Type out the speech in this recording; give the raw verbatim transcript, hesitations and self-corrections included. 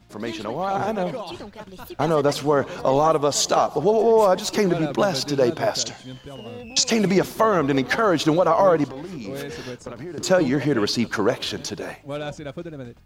Information. Oh, I know. I know that's where a lot of us stop. Whoa, whoa, whoa, I just came to be blessed today, Pastor. Just came to be affirmed and encouraged in what I already believe. But I'm here to tell you, you're here to receive correction today.